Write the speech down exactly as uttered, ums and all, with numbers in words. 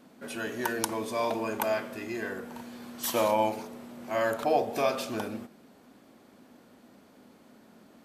It's right here and goes all the way back to here. So our whole Dutchman